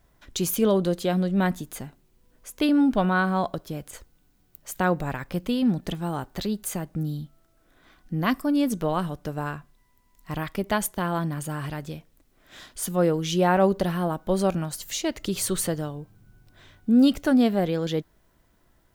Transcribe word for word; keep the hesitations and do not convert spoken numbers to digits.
či silou dotiahnuť matice. S tým mu pomáhal otec. Stavba rakety mu trvala tridsať dní. Nakoniec bola hotová. Raketa stála na záhrade. Svojou žiarou trhala pozornosť všetkých susedov. Nikto neveril, že